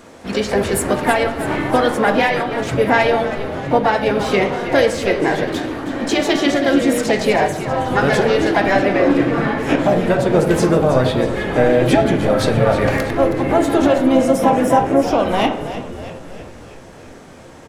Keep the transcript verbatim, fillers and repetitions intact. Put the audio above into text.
Gdzieś tam się spotkają, porozmawiają, pośpiewają, pobawią się. To jest świetna rzecz. Cieszę się, że to już jest trzeci raz. Mam nadzieję, że tak dalej będzie. Pani dlaczego zdecydowała się e, wziąć udział w Senioradzie? Po prostu, że mnie zostały zaproszone